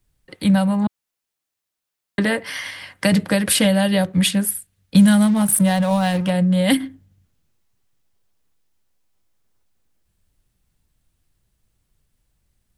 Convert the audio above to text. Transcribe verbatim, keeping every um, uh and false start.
İnanılmaz böyle garip garip şeyler yapmışız. İnanamazsın yani o ergenliğe.